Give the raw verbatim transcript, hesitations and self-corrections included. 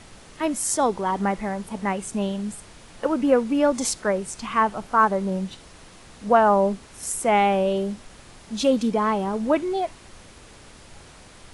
I'm so glad my parents had nice names. It would be a real disgrace to have a father named, well, say, Jedediah, wouldn't it?